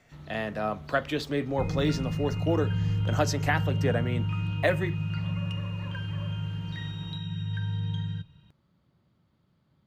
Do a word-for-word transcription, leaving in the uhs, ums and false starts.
And um, Prep just made more plays in the fourth quarter than Hudson Catholic did. I mean, every